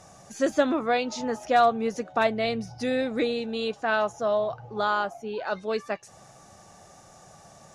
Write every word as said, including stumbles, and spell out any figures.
System arranged in a scale of music by names: do, re, mi, fa, sol, la, si. A voice ex.